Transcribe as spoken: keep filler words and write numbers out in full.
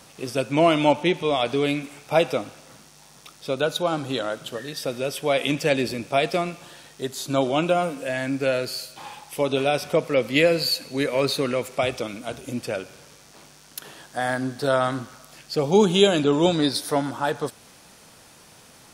is that more and more people are doing Python. So that's why I'm here, actually. So that's why Intel is in Python. It's no wonder, and uh, for the last couple of years, we also love Python at Intel. And um, so who here in the room is from high performance?